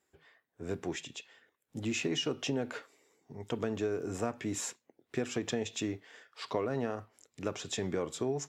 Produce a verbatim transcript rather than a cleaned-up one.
wypuścić. Dzisiejszy odcinek to będzie zapis pierwszej części szkolenia dla przedsiębiorców,